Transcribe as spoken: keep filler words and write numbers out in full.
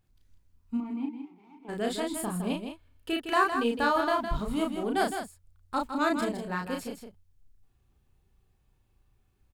પ્રદર્શન સામે કેટલાક નેતાઓના ભવ્ય બોનસ અપમાનજનક લાગે છે.